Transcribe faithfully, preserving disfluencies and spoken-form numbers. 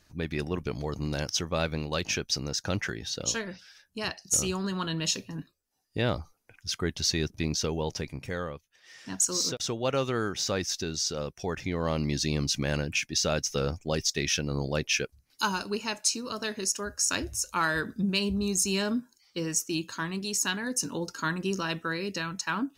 maybe a little bit more than that, surviving lightships in this country. So sure. Yeah. It's uh, the only one in Michigan. Yeah. It's great to see it being so well taken care of. Absolutely. So, so what other sites does uh, Port Huron Museums manage besides the light station and the lightship? Uh, we have two other historic sites. Our main museum is the Carnegie Center. It's an old Carnegie library downtown.